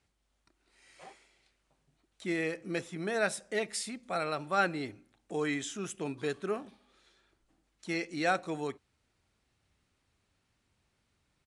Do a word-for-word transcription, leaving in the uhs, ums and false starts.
Και μεθημέρας έξι παραλαμβάνει ο Ιησούς τον Πέτρο και Ιάκωβο